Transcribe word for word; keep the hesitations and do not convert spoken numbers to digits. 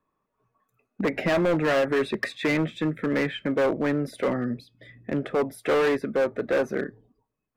The camel drivers exchanged information about windstorms and told stories about the desert.